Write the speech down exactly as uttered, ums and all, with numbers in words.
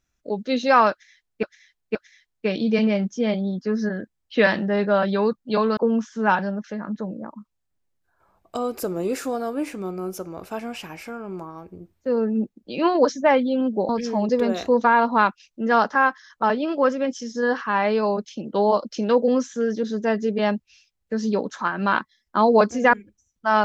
我必须要给给给一点点建议，就是选这个游游轮公司啊，真的非常重要。呃，怎么一说呢？为什么呢？怎么发生啥事儿了吗？就因为我是在英国，从嗯，这边对，出发的话，你知道它呃，英国这边其实还有挺多挺多公司，就是在这边就是有船嘛。然后我这家公嗯。司呢。